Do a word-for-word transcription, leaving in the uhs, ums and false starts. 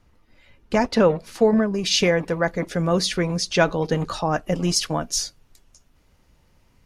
Gatto formerly shared the record for most rings juggled and caught at least once.